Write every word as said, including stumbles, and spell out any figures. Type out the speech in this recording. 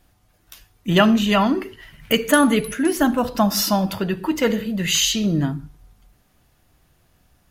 Liangjiang est un des plus importants centres de coutellerie de Chine.